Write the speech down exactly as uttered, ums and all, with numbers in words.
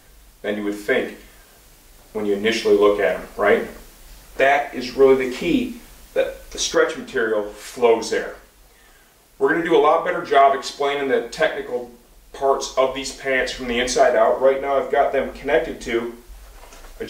than you would think when you initially look at them, right? That is really the key, that the stretch material flows there. We're going to do a lot better job explaining the technical parts of these pants from the inside out. Right now I've got them connected to a